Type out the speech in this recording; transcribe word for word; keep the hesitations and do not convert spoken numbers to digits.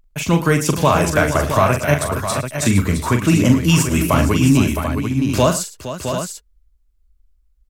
Professional grade supplies backed by product experts, so you can quickly and easily find what you need. Plus, plus,